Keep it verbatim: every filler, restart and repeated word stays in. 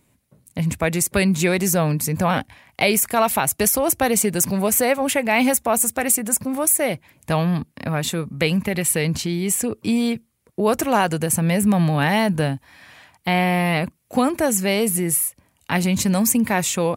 A gente pode expandir horizontes. Então, é isso que ela faz. Pessoas parecidas com você vão chegar em respostas parecidas com você. Então, eu acho bem interessante isso. E o outro lado dessa mesma moeda é quantas vezes a gente não se encaixou